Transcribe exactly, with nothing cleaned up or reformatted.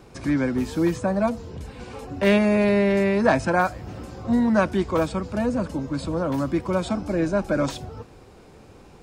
Iscrivervi su Instagram e dai, sarà una piccola sorpresa con questo modello, una piccola sorpresa, però